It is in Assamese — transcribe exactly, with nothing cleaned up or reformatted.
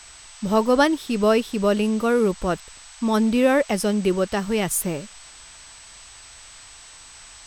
ভগৱান শিৱই শিৱলিংগৰ ৰূপত মন্দিৰৰ এজন দেৱতা হৈ আছে।